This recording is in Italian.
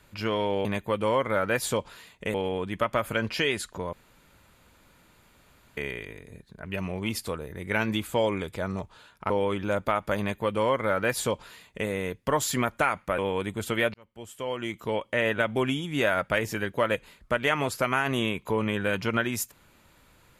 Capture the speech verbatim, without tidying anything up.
in Ecuador, adesso è di Papa Francesco. E abbiamo visto le, le grandi folle che hanno il Papa in Ecuador. Adesso eh, prossima tappa di questo viaggio apostolico è la Bolivia, paese del quale parliamo stamani con il giornalista